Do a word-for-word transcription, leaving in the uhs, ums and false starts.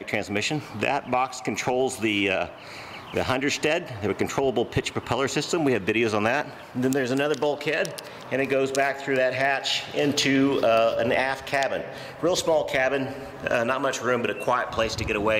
Transmission. That box controls the uh, the Hunderstead, the controllable pitch propeller system. We have videos on that. And then there's another bulkhead, and it goes back through that hatch into uh, an aft cabin. Real small cabin, uh, not much room, but a quiet place to get away.